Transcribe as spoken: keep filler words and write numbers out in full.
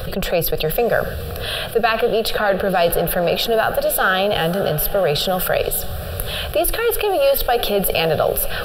you can trace with your finger. The back of each card provides information about the design and an inspirational phrase. These cards can be used by kids and adults.